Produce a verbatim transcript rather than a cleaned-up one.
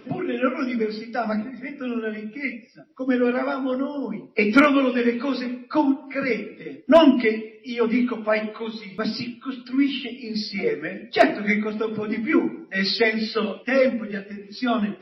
pur nelle loro diversità, ma che diventano una ricchezza, come lo eravamo noi, e trovano delle cose concrete. Non che io dico fai così, ma si costruisce insieme. Certo che costa un po' di più, nel senso tempo, di attenzione,